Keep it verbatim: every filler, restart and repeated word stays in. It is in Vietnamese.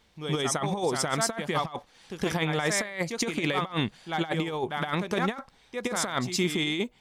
Người giám hộ giám sát việc học, thực hành lái xe trước khi lấy bằng là điều đáng cân nhắc, tiết giảm chi phí,